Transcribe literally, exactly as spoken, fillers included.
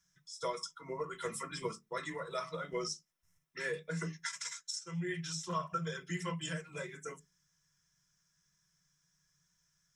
starts to come over to confront us. He goes, "Why do you want to laugh?" And I goes, "Mate, somebody just slapped a bit of beef up behind like it's a."